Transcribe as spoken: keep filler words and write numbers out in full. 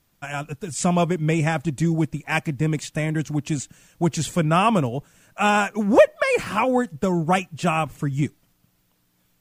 Uh, some of it may have to do with the academic standards, which is which is phenomenal. Uh, what made Howard the right job for you?